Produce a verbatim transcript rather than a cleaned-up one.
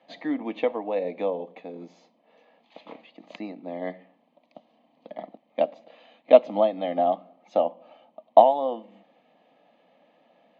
screwed whichever way I go, because I don't know if you can see in there. There, got got some light in there now. So all of